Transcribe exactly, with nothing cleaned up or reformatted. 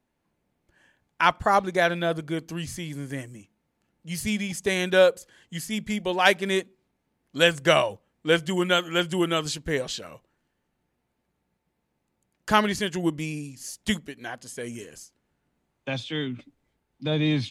I probably got another good three seasons in me. You see these stand-ups, you see people liking it, let's go. Let's do another, let's do another Chappelle show. Comedy Central would be stupid not to say yes. That's true. That is